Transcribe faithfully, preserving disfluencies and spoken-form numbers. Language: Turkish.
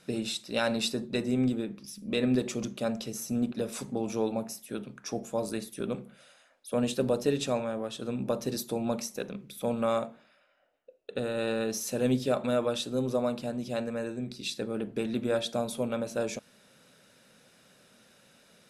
değişti. Yani işte dediğim gibi benim de çocukken kesinlikle futbolcu olmak istiyordum. Çok fazla istiyordum. Sonra işte bateri çalmaya başladım. Baterist olmak istedim. Sonra eee, seramik yapmaya başladığım zaman kendi kendime dedim ki işte böyle belli bir yaştan sonra mesela şu